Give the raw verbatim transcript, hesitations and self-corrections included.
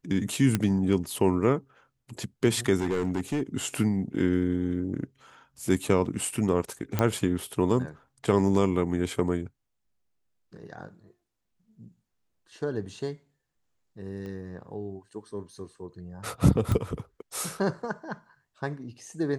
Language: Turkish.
e, iki yüz bin yıl sonra bu tip beş gezegendeki üstün e, zekalı, üstün artık her şeye üstün olan Evet. canlılarla mı yaşamayı? Yani şöyle bir şey. Ee, o çok zor bir soru sordun ya. Hangi ikisi de beni